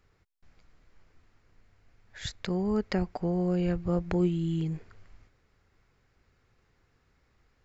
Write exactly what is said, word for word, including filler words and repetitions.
что такое бабуин